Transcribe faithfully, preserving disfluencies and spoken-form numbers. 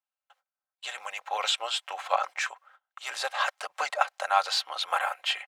ییٚلہِ منی پورس منٛز طوفان چھُ، ییٚلہِ زن ہتہٕ بٔدۍ اتھ تنازس منٛز مران چھِ۔